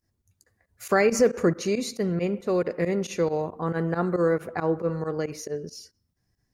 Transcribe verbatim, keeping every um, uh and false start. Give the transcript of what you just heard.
Fraser produced and mentored Earnshaw on a number of album releases.